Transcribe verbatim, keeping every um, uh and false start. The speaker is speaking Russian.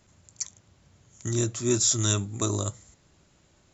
не ответственная была